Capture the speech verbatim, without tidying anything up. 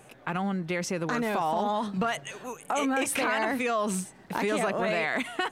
I don't want to dare say the word know, fall, fall, but it, it kind of feels it feels like wear wait. We're there.